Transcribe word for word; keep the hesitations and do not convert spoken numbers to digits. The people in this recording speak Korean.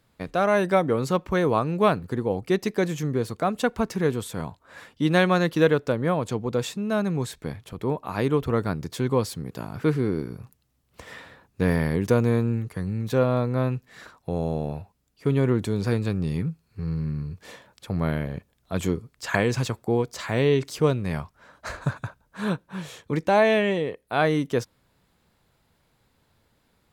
딸아이가 면사포에 왕관 그리고 어깨띠까지 준비해서 깜짝 파티를 해줬어요. 이날만을 기다렸다며 저보다 신나는 모습에 저도 아이로 돌아간 듯 즐거웠습니다. 흐흐. 네, 일단은 굉장한 어, 효녀를 둔 사연자님, 음, 정말 아주 잘 사셨고 잘 키웠네요. 우리 딸 아이께서